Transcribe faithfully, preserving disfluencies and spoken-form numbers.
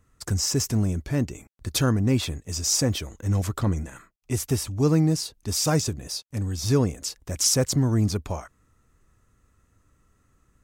consistently impending, determination is essential in overcoming them. It's this willingness, decisiveness, and resilience that sets Marines apart.